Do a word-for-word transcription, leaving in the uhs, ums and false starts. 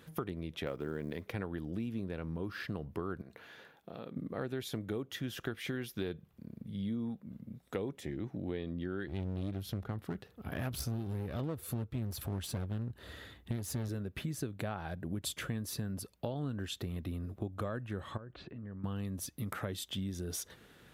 comforting each other and, and kind of relieving that emotional burden. Um, are there some go-to scriptures that you go to when you're in need of some comfort? Absolutely. I love Philippians four seven, and it says, "And the peace of God, which transcends all understanding, will guard your hearts and your minds in Christ Jesus."